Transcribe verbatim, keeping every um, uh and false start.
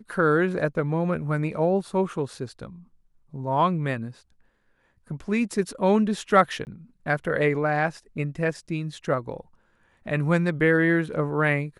occurs at the moment when the old social system, long menaced, completes its own destruction after a last intestine struggle, and when the barriers of rank